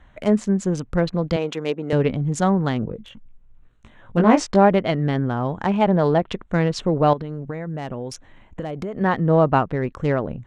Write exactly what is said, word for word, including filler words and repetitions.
Instances of personal danger may be noted in his own language. When I started at Menlo, I had an electric furnace for welding rare metals that I did not know about very clearly.